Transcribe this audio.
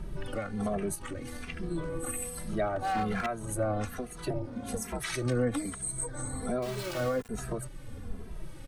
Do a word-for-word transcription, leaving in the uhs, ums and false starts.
grandmother's place. Yes. Yeah, she has uh, fourth gen- she's fourth generation. My, my wife is fourth